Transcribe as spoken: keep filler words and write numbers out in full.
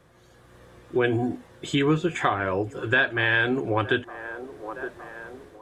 When he was a child, that man wanted